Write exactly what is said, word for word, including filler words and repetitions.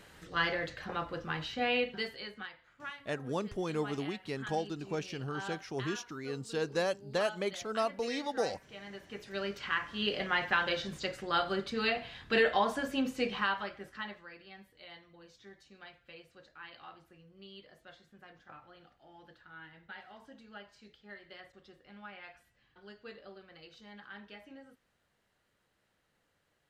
lighter to come up with my shade. This is my At one point over the weekend, called into question her sexual history and said that that makes her not believable. And this gets really tacky and my foundation sticks lovely to it, but it also seems to have like this kind of radiance and moisture to my face, which I obviously need, especially since I'm traveling all the time. I also do like to carry this, which is N Y X Liquid Illumination. I'm guessing this is